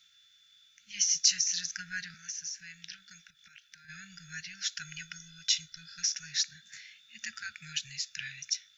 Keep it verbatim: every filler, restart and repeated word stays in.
Я сейчас разговаривала со своим другом по порту, и он говорил, что мне было очень плохо слышно. Это как можно исправить?